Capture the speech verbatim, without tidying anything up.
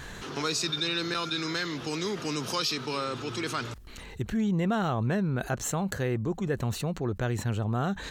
On va essayer de donner le meilleur de nous-mêmes pour nous, pour nos proches et pour, pour tous les fans. Et puis Neymar, même absent, crée beaucoup d'attention pour le Paris Saint-Germain.